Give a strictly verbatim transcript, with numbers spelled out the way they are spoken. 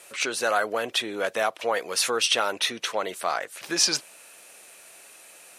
scriptures that I went to at that point was First John two twenty-five. This is